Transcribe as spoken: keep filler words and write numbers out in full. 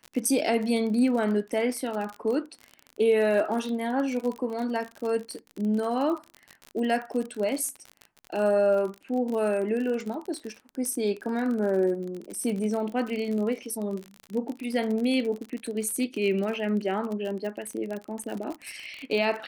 petit Airbnb ou un hôtel sur la côte. Et euh, en général, je recommande la côte nord ou la côte ouest euh, pour euh, le logement parce que je trouve que c'est quand même euh, c'est des endroits de l'île Maurice qui sont beaucoup plus animés, beaucoup plus touristiques et moi j'aime bien, donc j'aime bien passer les vacances là-bas. Et après,